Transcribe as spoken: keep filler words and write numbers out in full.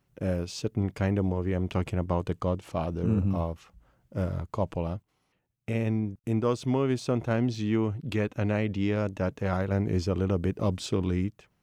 a certain kind of movie. I'm talking about The Godfather mm-hmm. of uh, Coppola. And in those movies, sometimes you get an idea that the island is a little bit obsolete.